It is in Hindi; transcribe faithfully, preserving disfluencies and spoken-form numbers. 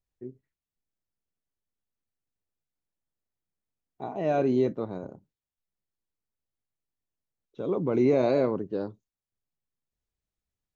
हाँ यार, ये तो है। चलो बढ़िया है, और क्या।